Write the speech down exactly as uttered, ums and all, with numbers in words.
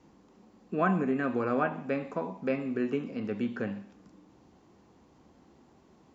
One Marina Boulevard Bangkok Bank Building and The Beacon